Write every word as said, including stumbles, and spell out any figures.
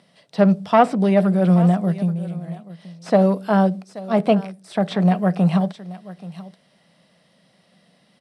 to possibly ever go to a networking meeting. Right? So, uh, so I think structured networking helped.